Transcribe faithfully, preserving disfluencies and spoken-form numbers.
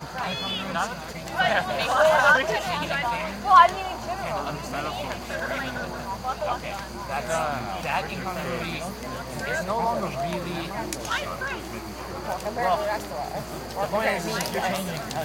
Well, I mean, in general. Okay. That, uh, that incongruity is no longer really... Well, the point is you're changing.